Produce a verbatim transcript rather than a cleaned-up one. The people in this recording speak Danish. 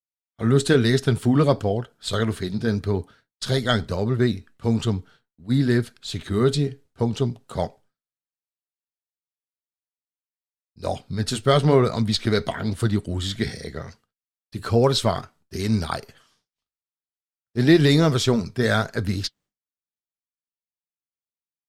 Har du lyst til at læse den fulde rapport, så kan du finde den på w w w punktum we live security punktum com. Nå, men til spørgsmålet, om vi skal være bange for de russiske hackere. Det korte svar, det er nej. Den lidt længere version, det er, at vi ikke